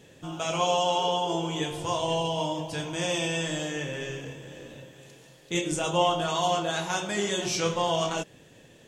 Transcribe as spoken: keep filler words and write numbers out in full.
برای فاطمه این زبان حال همه شما